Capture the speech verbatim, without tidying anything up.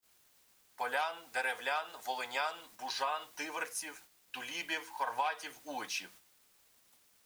полян, деревлян, волинян, бужан, тиверців, тулібів, хорватів, уличів.